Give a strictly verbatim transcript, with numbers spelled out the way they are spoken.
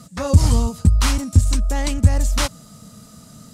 Go, get into something that is what